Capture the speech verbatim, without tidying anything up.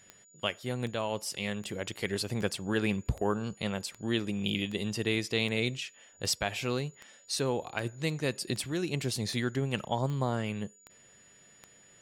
like young adults and to educators. I think that's really important and that's really needed in today's day and age, especially. So I think that it's really interesting. So you're doing an online